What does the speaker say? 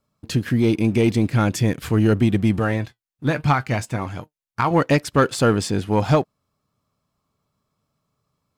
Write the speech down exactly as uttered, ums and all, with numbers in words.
to create engaging content for your B two B brand? Let Podcast Town help. Our expert services will help